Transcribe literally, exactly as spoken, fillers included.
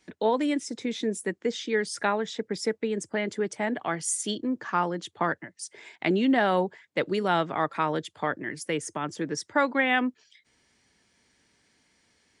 All the institutions that this year's scholarship recipients plan to attend are Seton College partners. And you know that we love our college partners. They sponsor this program.